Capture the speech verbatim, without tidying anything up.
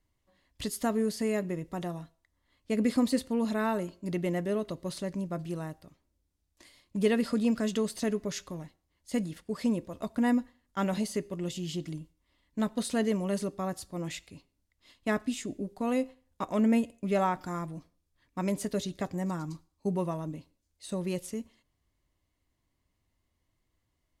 Představuju si, jak by vypadala. Jak bychom si spolu hráli, kdyby nebylo to poslední babí léto. K dědovi chodím každou středu po škole. Sedí v kuchyni pod oknem a nohy si podloží židlí. Naposledy mu lezl palec z ponožky. Já píšu úkoly a on mi udělá kávu. Mamince to říkat nemám, hubovala by. Jsou věci,